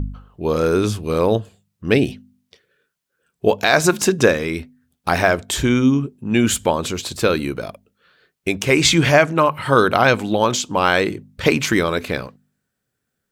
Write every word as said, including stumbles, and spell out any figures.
was, well, me. Well, as of today, I have two new sponsors to tell you about. In case you have not heard, I have launched my Patreon account.